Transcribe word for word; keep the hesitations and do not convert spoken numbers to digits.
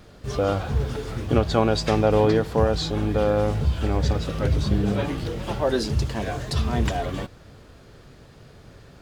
It's, uh, you know, Tone has done that all year for us, and uh, you know, it's not surprising to see. How hard is it to kind of time that? I mean